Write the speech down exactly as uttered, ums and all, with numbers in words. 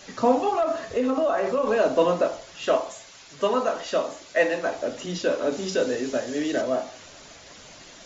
Confirm lah. Eh hello, I gonna wear a Donald Duck shorts, Donald Duck shorts, and then like a T-shirt, a T-shirt that is like maybe like what?